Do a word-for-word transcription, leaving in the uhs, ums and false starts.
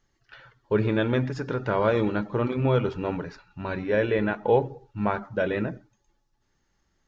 Originalmente se trataba de un acrónimo de los nombres María Elena o Magdalena.